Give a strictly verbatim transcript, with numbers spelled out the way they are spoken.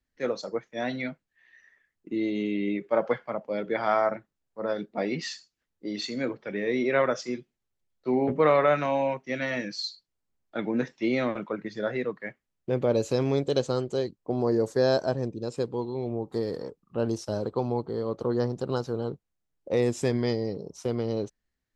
lo saco este año y para, pues, para poder viajar fuera del país. Y sí, me gustaría ir a Brasil. ¿Tú por ahora no tienes algún destino al cual quisieras ir o qué? Me parece muy interesante, como yo fui a Argentina hace poco, como que realizar como que otro viaje internacional, eh, se me, se me